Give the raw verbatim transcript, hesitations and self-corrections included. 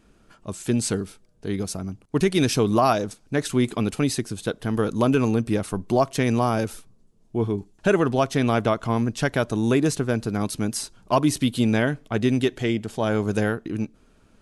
of FinServe. There you go, Simon. We're taking the show live next week on the twenty-sixth of September at London Olympia for Blockchain Live. Woohoo. Head over to blockchain live dot com and check out the latest event announcements. I'll be speaking there. I didn't get paid to fly over there. Even